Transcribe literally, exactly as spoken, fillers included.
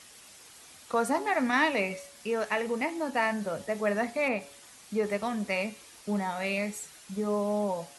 Cosas normales y o- algunas no tanto. ¿Te acuerdas que yo te conté una vez? Yo